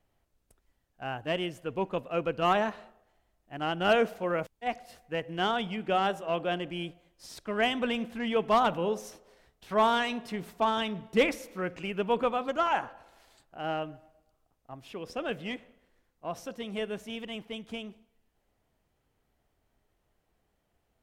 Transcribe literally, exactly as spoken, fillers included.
Uh, that is the book of Obadiah. And I know for a fact that now you guys are going to be scrambling through your Bibles, trying to find desperately the book of Obadiah. Um, I'm sure some of you are sitting here this evening thinking,